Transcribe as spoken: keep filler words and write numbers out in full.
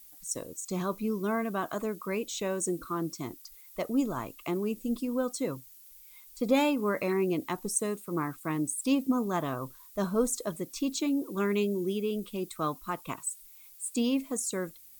episodes to help you learn about other great shows and content that we like, and we think you will too. Today, we're airing an episode from our friend Steve Miletto, the host of the Teaching, Learning, Leading K twelve podcast. Steve has served